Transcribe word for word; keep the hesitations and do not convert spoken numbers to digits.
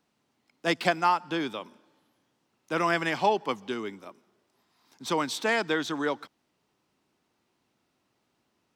They cannot do them. They don't have any hope of doing them. And so instead, there's a real